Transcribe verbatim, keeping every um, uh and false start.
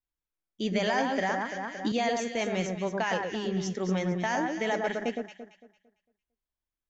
i de l'altra hi ha els temes vocal i instrumental de la perfecció.